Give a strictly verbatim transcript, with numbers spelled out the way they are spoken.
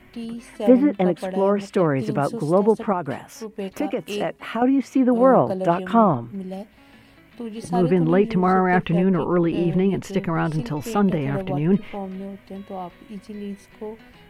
Visit and explore stories about global progress. Tickets at how do you see the world dot com. Move in late tomorrow afternoon or early evening and stick around until Sunday afternoon.